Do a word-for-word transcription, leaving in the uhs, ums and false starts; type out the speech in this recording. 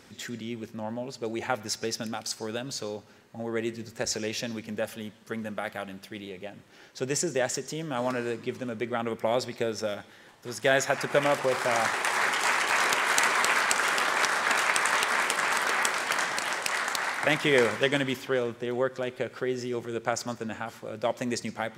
two D with normals, but we have displacement maps for them, so when we're ready to do tessellation, we can definitely bring them back out in three D again. So this is the asset team. I wanted to give them a big round of applause because uh, those guys had to come up with uh, Thank you. They're going to be thrilled. They worked like uh, crazy over the past month and a half uh, adopting this new pipeline.